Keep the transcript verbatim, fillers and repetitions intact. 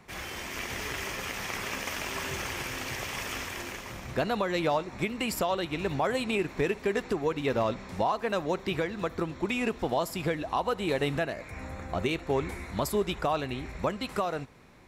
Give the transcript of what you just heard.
கனமழையால் கிண்டி சாலையில் மழைநீர் பெருக்கெடுத்து ஓடியதால் வாகன ஓட்டிகள் மற்றும் குடியிருப்பு வாசிகள் அவதியடைந்தனர். அதேபோல் மசூதி காலனி, வண்டிக்காரன்